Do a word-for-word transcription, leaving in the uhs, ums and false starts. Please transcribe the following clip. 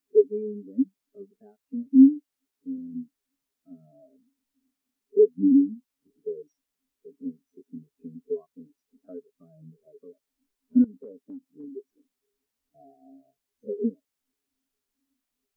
prevailing ranks of the past champions in uh, with mediums, because the system has changed so often, it's hard to find the title. So it's constantly listening. Uh, so, you know,